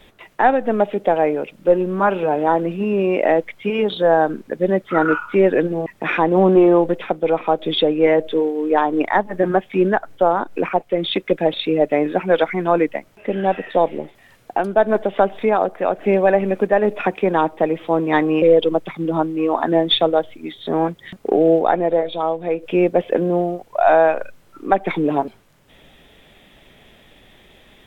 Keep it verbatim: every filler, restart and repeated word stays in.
أبدا ما في تغير بالمرة. يعني هي كتير بنت يعني كتير إنه حنونة وبتحب الراحات والجيات، ويعني أبدا ما في نقطة لحتى نشك بهالشي هذا. يعني رحنا رايحين هوليداي كنا بطرابلس، بعدنا اتصلت فيها قلت قلت ولا هي كده تحكينا على التليفون يعني وما تحملوا همي وأنا إن شاء الله سيسون وأنا راجعة وهيك، بس إنه آه ما تحملوا همي.